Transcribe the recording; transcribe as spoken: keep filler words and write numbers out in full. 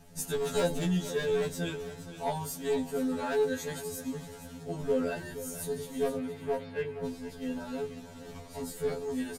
ist immer natürlich äh, Leute auswählen können oder einer der schlechtesten. Oh Leute, jetzt hätte ich wieder so mit Block bringen und nicht mehr, ne? Sonst verhacken wir das.